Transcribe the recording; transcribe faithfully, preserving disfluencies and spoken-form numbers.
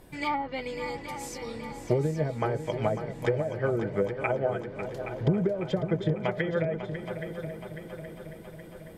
Well, they didn't have my phone. My, they had hers, but I want Bluebell chocolate chip, my favorite ice cream.